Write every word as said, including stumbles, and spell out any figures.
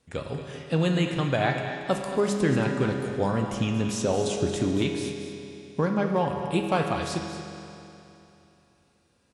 go, and when they come back, of course they're not going to quarantine themselves for two weeks. Or am I wrong? eight five five six